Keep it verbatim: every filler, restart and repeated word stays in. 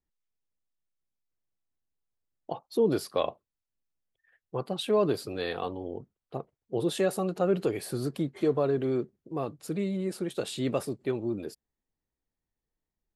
あ、そうですか。私はですね、あの、たお寿司屋さんで食べるとき、スズキって呼ばれる、まあ、釣りする人はシーバスって呼ぶんです。